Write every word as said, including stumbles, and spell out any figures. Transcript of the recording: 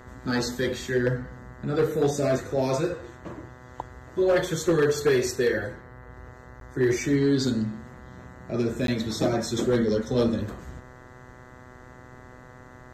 Nice fixture. Another full-size closet. A little extra storage space there for your shoes and other things besides just regular clothing.